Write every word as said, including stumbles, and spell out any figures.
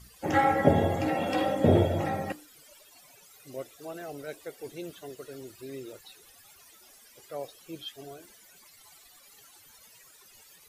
বর্তমানে আমরা একটা কঠিন সংকটের মধ্যে দিয়ে যাচ্ছি, একটা অস্থির সময়।